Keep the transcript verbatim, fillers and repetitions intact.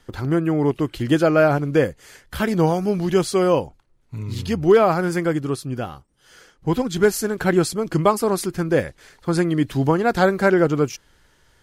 당면용으로 또 길게 잘라야 하는데 칼이 너무 무뎠어요. 음. 이게 뭐야 하는 생각이 들었습니다. 보통 집에서 쓰는 칼이었으면 금방 썰었을 텐데 선생님이 두 번이나 다른 칼을 가져다 주...